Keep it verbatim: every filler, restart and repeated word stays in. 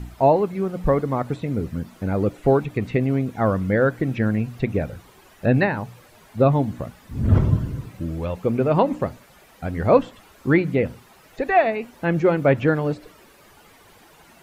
all of you in the pro-democracy movement, and I look forward to continuing our American journey together. And now, the home front. Welcome to the home front. I'm your host, Reed Galen. Today, I'm joined by journalist